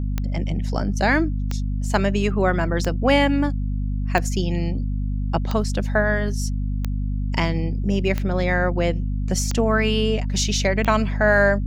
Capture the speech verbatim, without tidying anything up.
an influencer. Some of you who are members of W I M have seen a post of hers and maybe are familiar with the story because she shared it on her